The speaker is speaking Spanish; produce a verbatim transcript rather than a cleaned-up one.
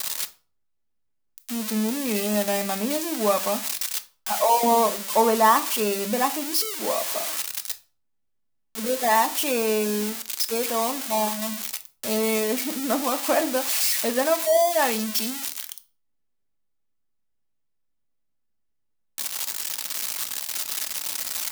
No tengo ni idea, la de Mami es guapa. O, o Velázquez, Velázquez no es guapa. Velázquez, qué tonta. Eh, no me acuerdo. Esa no fue de Da Vinci.